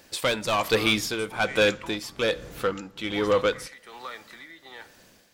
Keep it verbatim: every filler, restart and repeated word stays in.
his friends after he's sort of had the, the split from Julia Roberts.